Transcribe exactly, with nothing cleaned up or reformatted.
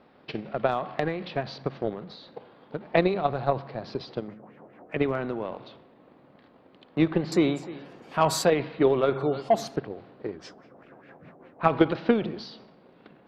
about N H S performance than any other healthcare system anywhere in the world. You can see how safe your local hospital is, how good the food is,